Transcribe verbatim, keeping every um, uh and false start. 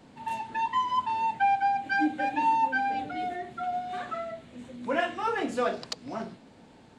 We're not moving, so it's one,